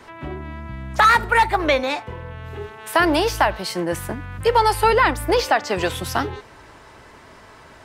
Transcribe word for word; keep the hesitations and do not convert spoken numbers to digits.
Rahat bırakın beni. Sen ne işler peşindesin? Bir bana söyler misin? Ne işler çeviriyorsun sen?